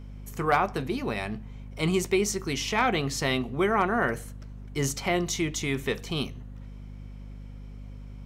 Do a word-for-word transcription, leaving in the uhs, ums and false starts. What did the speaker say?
throughout the V LAN, and he's basically shouting saying, where on earth is ten dot two dot two dot fifteen?